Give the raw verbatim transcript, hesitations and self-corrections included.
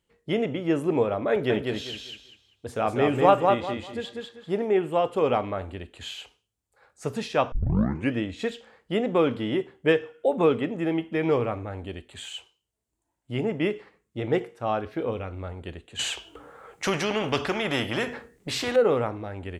Yeni bir yazılım öğrenmen gerekir. Mesela, Mesela mevzuat değişir, yeni mevzuatı öğrenmen gerekir. Satış yaptığı değişir, yeni bölgeyi ve o bölgenin dinamiklerini öğrenmen gerekir. Yeni bir yemek tarifi öğrenmen gerekir. Çocuğunun bakımı ile ilgili bir şeyler öğrenmen gerekir.